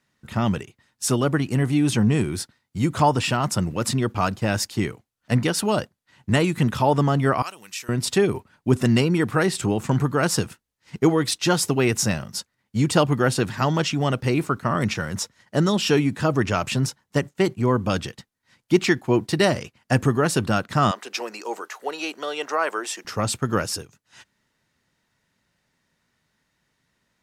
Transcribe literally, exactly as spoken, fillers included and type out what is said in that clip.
Comedy, celebrity interviews, or news, you call the shots on what's in your podcast queue. And guess what? Now you can call them on your auto insurance too with the Name Your Price tool from Progressive. It works just the way it sounds. You tell Progressive how much you want to pay for car insurance, and they'll show you coverage options that fit your budget. Get your quote today at Progressive dot com to join the over twenty-eight million drivers who trust Progressive.